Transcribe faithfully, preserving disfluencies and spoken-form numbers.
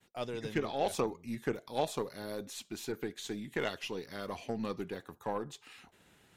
Other you than could also you could also add specifics, so you could actually add a whole nother deck of cards